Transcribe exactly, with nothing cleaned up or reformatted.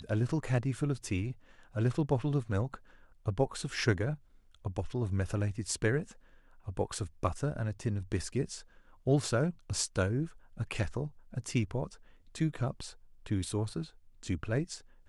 a little caddy full of tea, a little bottle of milk, a box of sugar, a bottle of methylated spirit, a box of butter and a tin of biscuits, also a stove, a kettle, a teapot, two cups, two saucers, two plates,